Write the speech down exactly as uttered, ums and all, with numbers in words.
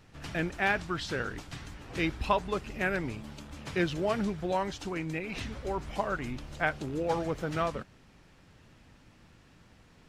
An adversary, a public enemy, is one who belongs to a nation or party at war with another.